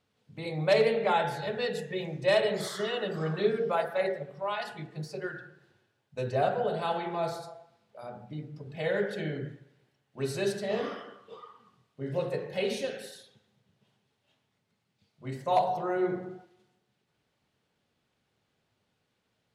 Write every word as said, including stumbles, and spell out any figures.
Being made in God's image, being dead in sin and renewed by faith in Christ, we've considered the devil and how we must uh, be prepared to resist him. We've looked at patience. We've thought through